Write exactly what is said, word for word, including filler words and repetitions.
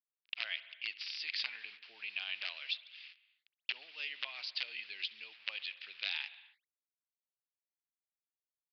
All right, it's six hundred forty-nine dollars. Don't let your boss tell you there's no budget for that.